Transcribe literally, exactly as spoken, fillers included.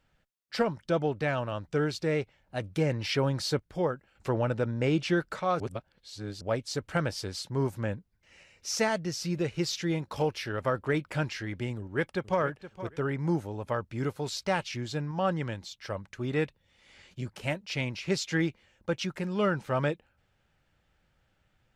Trump doubled down on Thursday, again showing support for one of the major causes of the white supremacist movement. Sad to see the history and culture of our great country being ripped apart, ripped apart with the removal of our beautiful statues and monuments, Trump tweeted. You can't change history, but you can learn from it.